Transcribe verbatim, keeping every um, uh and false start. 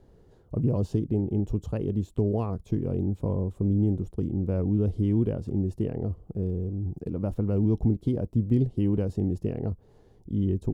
Og vi har også set en, en to-tre af de store aktører inden for, for miniindustrien være ude og hæve deres investeringer, øh, eller i hvert fald være ude og kommunikere, at de vil hæve deres investeringer i to